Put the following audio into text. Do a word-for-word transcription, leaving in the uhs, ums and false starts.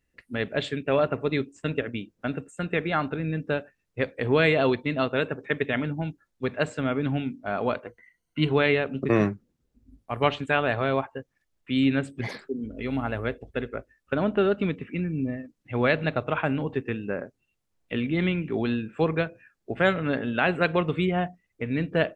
ما يبقاش انت وقتك فاضي وبتستمتع بيه، فانت بتستمتع بيه عن طريق ان انت هوايه او اتنين او ثلاثه بتحب تعملهم وتقسم ما بينهم آه، وقتك. في هوايه ممكن تقسم امم. اربعة وعشرين ساعه على هوايه واحده، في ناس بتقسم يومها على هوايات مختلفه. فلو انت دلوقتي متفقين ان هواياتنا كانت رايحه لنقطه ال- الجيمنج والفرجه، وفعلا اللي عايز اسالك برضو فيها ان انت